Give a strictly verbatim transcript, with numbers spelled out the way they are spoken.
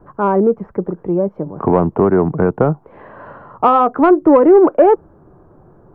А, альметьевское предприятие. Вот. Кванториум это? А, Кванториум это...